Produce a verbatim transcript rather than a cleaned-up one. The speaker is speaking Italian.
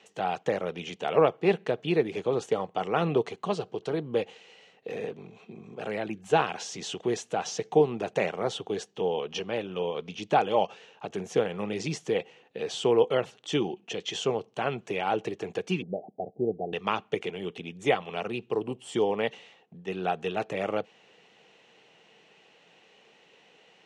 questa terra digitale. Allora, per capire di che cosa stiamo parlando, che cosa potrebbe eh, realizzarsi su questa seconda terra, su questo gemello digitale, oh, attenzione, non esiste eh, solo Earth due, cioè ci sono tanti altri tentativi, beh, a partire dalle mappe che noi utilizziamo, una riproduzione della, della Terra.